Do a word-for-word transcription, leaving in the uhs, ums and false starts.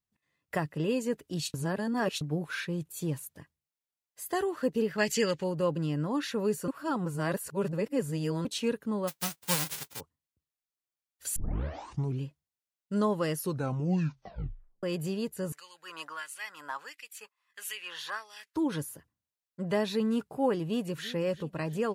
как лезет из зарана бухшее тесто. Старуха перехватила поудобнее нож, высунув хамзар с гордвек из илон, чиркнула по пасеку. Вспыхнули. Новая судомойка. Девица с голубыми глазами на выкате завизжала от ужаса. Даже Николь, видевшая эту проделку